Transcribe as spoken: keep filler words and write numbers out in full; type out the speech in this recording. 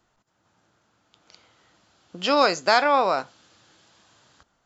джой здорово